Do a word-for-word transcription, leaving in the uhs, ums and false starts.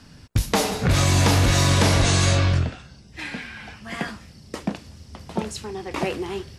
Well, thanks for another great night.